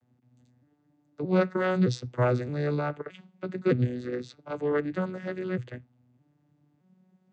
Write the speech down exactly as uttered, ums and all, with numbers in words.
The work around is surprisingly elaborate, but the good news is I've already done the heavy lifting.